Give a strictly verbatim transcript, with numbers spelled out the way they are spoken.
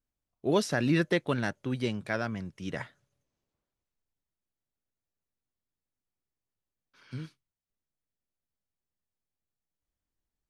O salirte con la tuya en cada mentira.